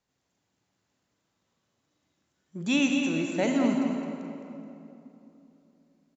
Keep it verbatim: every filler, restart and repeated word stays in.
Действуй, салют!